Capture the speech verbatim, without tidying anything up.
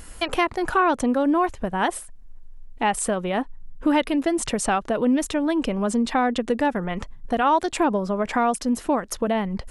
Can't Captain Carleton go north with us?" asked Sylvia, who had convinced herself that when Mister Lincoln was in charge of the government, that all the troubles over Charleston's forts would end.